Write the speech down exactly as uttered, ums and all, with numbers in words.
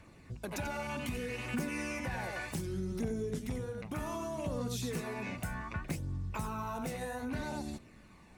Don't give me that good, good bullshit. I'm in love.